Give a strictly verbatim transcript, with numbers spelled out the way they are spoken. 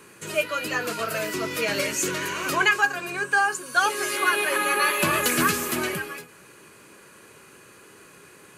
Iré contando por redes sociales. Una cuatro minutos, doce y cuatro en Canarias.